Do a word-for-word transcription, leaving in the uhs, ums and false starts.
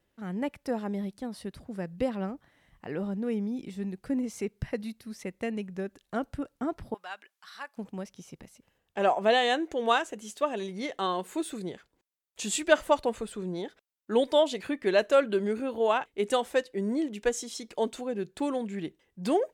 Un acteur américain se trouve à Berlin. Alors Noémie, je ne connaissais pas du tout cette anecdote un peu improbable. Raconte-moi ce qui s'est passé. Alors Valériane, pour moi, cette histoire elle est liée à un faux souvenir. Je suis super forte en faux souvenirs. Longtemps, j'ai cru que l'atoll de Mururoa était en fait une île du Pacifique entourée de tôles ondulées. Donc,